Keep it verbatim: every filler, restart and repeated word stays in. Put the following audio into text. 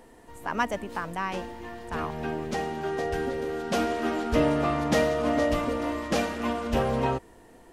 สามารถจะติดตามได้เจ้า